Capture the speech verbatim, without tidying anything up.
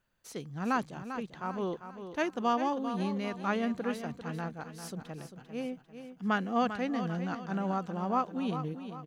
စိတ်ငါလာကြဖိတ်ထားဖို့ထိုင်းသဘာဝဥယျာဉ်နဲ့တာယန်တရစ္ဆာန်ဌာနကဆုံးဖြတ်လိုက်ပါတယ်အမှန်တော့ထိုင်းနိုင်ငံကအနဝါသဘာဝဥယျာဉ်တွေ